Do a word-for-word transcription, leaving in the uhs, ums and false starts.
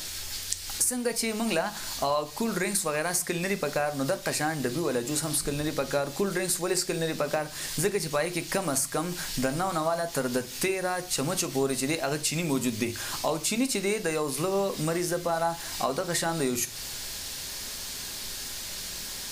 څنګه چې موږ لا کول ډرینکس وغیرہ سکل نری پکار نو د قشان ډبي ولا جوس هم سکل نری پکار کول ډرینکس ول سکل نری پکار ځکه چې پای کې کم از کم د نو نواله تر د تیرہ چمچو پورې چې دی هغه چینی موجود دی او چینی چې دی د یو زړه مریض لپاره او د قشان د یو